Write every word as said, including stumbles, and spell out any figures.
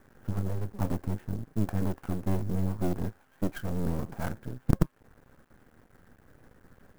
a related publication intended to give male readers featuring male characters.